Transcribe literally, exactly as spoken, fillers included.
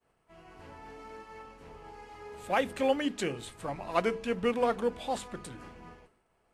five kilometers from Aditya Birla Group Hospital.